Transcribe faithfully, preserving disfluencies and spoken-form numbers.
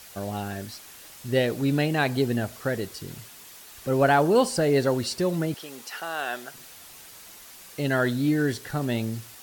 our lives that we may not give enough credit to. But what I will say is, are we still making time in our years coming